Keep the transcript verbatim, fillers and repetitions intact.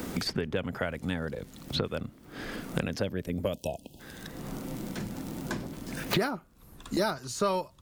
It's the Democratic narrative. So then, then it's everything but that. Yeah, yeah. So